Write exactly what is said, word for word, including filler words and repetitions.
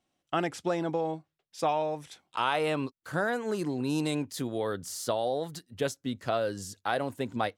Unexplainable? Solved? I am currently leaning towards solved just because I don't think my